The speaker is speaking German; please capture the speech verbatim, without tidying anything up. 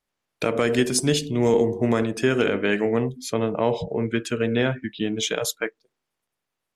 Dabei geht es nicht nur um humanitäre Erwägungen, sondern auch um veterinär-hygienische Aspekte.